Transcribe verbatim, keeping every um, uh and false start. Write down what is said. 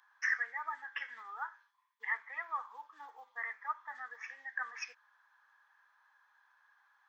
Схвильовано кивнула, і Гатило гукнув у перетоптану весільниками світлину.